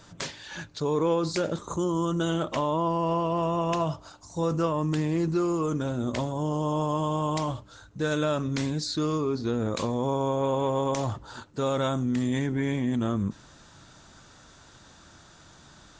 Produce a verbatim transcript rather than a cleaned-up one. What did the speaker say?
تو روز خونه آه خدا میدونه آه دلم میسوزه آه دارم میبینم